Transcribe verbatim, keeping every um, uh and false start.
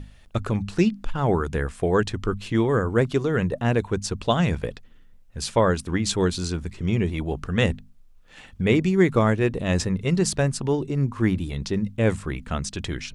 A complete power, therefore, to procure a regular and adequate supply of it, as far as the resources of the community will permit, may be regarded as an indispensable ingredient in every constitution.